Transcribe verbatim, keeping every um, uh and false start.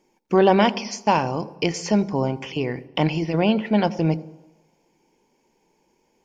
Burlamaqui's style is simple and clear, and his arrangement of the